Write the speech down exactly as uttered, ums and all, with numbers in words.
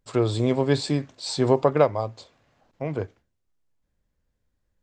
Friozinho, eu vou ver se, se eu vou pra Gramado. Vamos ver.